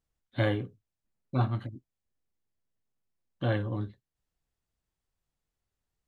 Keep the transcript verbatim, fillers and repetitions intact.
ايوه فاهمك. ايوه قول.